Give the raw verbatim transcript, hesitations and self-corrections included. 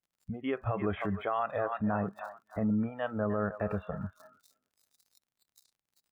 Media publisher John F. Knight and Mina Miller Edison.